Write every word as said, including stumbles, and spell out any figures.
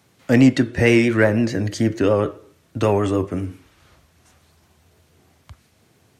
I need to pay rent and keep the doors open.